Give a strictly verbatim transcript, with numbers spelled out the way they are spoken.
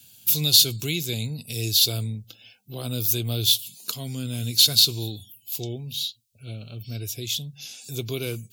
Mindfulness of breathing is um, one of the most common and accessible forms uh, of meditation. The Buddha